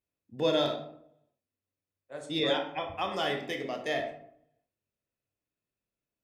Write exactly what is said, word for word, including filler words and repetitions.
But uh, That's yeah, I, I, I'm not even thinking about that.